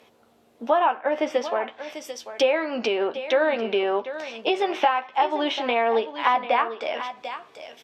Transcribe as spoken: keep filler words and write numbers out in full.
What on earth is this what word? Is this word? Daring do, during do, is in fact evolutionarily adaptive. adaptive.